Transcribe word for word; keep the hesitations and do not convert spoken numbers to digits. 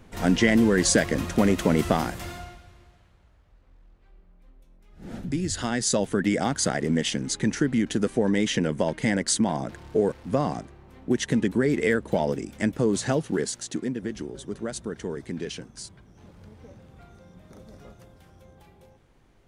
on January second, twenty twenty-five. These high sulfur dioxide emissions contribute to the formation of volcanic smog, or V O G, which can degrade air quality and pose health risks to individuals with respiratory conditions.